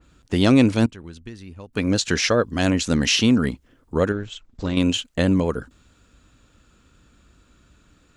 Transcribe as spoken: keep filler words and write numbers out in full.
The young inventor was busy helping Mister Sharp manage the machinery, rudders, planes, and motor.